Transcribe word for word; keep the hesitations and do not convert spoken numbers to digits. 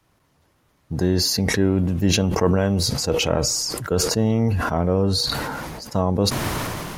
These include vision problems such as ghosting, halos, starburst,